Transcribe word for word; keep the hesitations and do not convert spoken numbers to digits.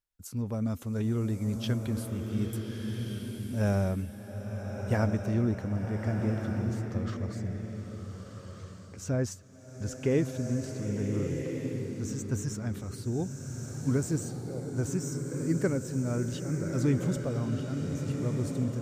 Jetzt nur weil man von der Euroleague in die Champions League geht. Ähm, ja, mit der Euroleague kann man kein Geld verdienen, das ist total Schwachsinn. Das heißt, das Geld verdienst du in der Euroleague. Das ist, das ist einfach so. Und das ist, das ist international nicht anders. Also im Fußball auch nicht anders. Ich glaube, dass du mit der